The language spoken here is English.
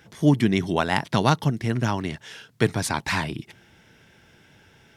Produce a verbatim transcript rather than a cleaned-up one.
พูดอยู่ในหัวแล้วแต่ว่าคอนเทนต์เราเนี่ยเป็นภาษาไทย